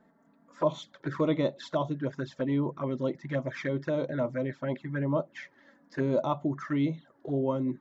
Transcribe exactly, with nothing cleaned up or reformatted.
First, before I get started with this video, I would like to give a shout out and a very thank you very much to Apple Tree oh one